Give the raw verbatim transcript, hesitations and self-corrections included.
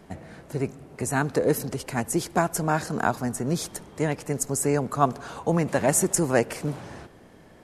für die gesamte Öffentlichkeit sichtbar zu machen, auch wenn sie nicht direkt ins Museum kommt, um Interesse zu wecken.